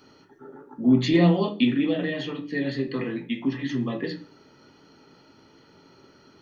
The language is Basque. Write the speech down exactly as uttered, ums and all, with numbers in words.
Gutxiago, irribarrea sortzera zetorren ikuskizun batez.